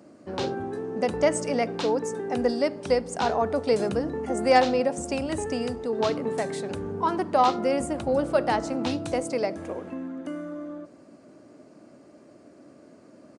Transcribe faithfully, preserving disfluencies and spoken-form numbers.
The test electrodes and the lip clips are autoclavable as they are made of stainless steel to avoid infection. On the top there is a hole for attaching the test electrode.